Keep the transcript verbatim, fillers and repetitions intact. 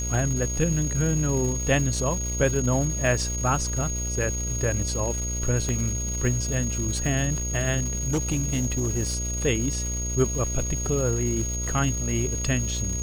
"I'm Lieutenant Colonel Denisov, better known as Vaska," said Denisov, pressing Prince Andrew's hand and looking into his face with a particularly kindly attention.